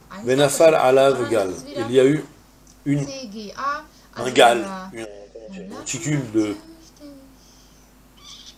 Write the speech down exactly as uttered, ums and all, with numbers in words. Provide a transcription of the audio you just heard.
Venafal alav gal. Il y a eu une, un gal, une, une ticule de